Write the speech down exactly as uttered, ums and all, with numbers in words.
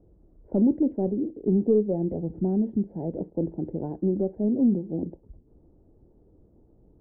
Vermutlich war die Insel während der osmanischen Zeit aufgrund von Piratenüberfällen unbewohnt.